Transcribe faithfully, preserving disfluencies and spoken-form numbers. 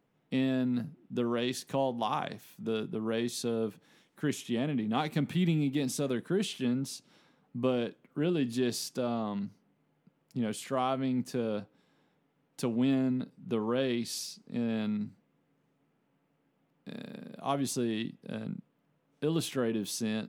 in the race called life, the, the race of Christianity, not competing against other Christians, but really just, um, you know, striving to, to win the race in uh, obviously an illustrative sense,